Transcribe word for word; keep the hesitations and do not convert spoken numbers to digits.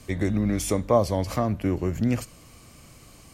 Et que nous ne sommes pas en train de revenir